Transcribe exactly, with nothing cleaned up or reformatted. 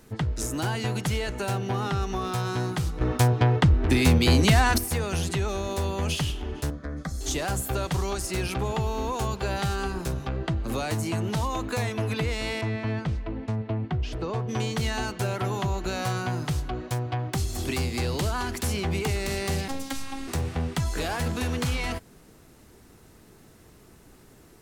Знаю, где-то, мама, ты меня все ждешь. Часто просишь Бога в одинокой мгле, чтоб меня дорога привела к тебе. Как бы мне